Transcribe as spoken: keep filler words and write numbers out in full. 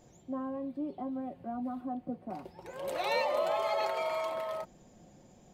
Naranji Emirate Ramahantuka.